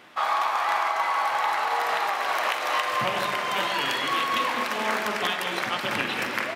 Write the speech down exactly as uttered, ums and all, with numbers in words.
Post question, we get hit the floor for finals competition.